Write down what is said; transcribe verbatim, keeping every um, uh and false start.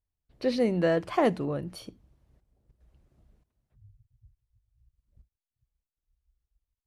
这是你的态度问题。